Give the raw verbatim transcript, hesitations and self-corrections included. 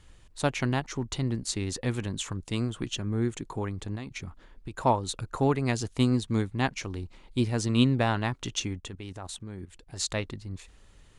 Such a natural tendency is evidenced from things which are moved according to nature, because, according as a thing is moved naturally, it has an inborn aptitude to be thus moved, as stated in